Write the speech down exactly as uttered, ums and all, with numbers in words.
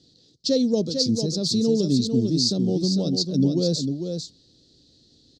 Jay Robertson says, I've seen all of these movies, some more than once, and the worst